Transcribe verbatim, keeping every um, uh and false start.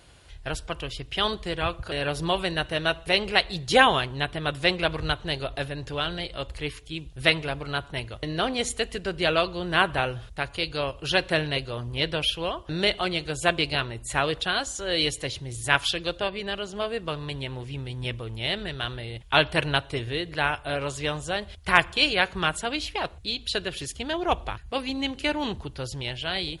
Rozpoczął się piąty rok rozmowy na temat węgla i działań na temat węgla brunatnego, ewentualnej odkrywki węgla brunatnego. No niestety do dialogu nadal takiego rzetelnego nie doszło. My o niego zabiegamy cały czas, jesteśmy zawsze gotowi na rozmowy, bo my nie mówimy nie, bo nie. My mamy alternatywy dla rozwiązań, takie jak ma cały świat i przede wszystkim Europa, bo w innym kierunku to zmierza i